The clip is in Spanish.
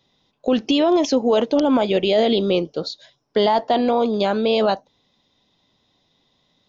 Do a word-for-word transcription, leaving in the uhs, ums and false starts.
Cultivan en sus huertos la mayoría de alimentos: plátano, ñame, batata.